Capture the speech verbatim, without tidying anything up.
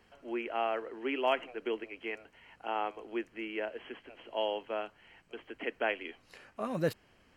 We are relighting the building again um, with the uh, assistance of uh, Mister Ted Baillieu. Oh, that's